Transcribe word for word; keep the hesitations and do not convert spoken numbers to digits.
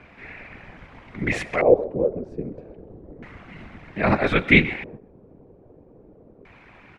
missbraucht worden sind. Ja, also die